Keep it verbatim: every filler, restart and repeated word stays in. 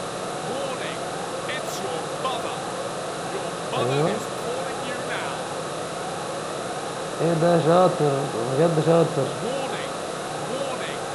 Warning, it's your mother. Your mother أيوة. is calling you now. ايه ده شاطر بجد شاطر.